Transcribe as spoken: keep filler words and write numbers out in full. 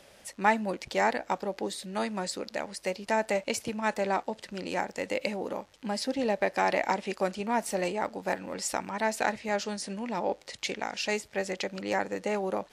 Mai mult chiar, a propus noi măsuri de austeritate estimate la opt miliarde de euro. Măsurile pe care ar fi continuat să le ia guvernul Samaras ar fi ajuns nu la opt, ci la șaisprezece miliarde de euro,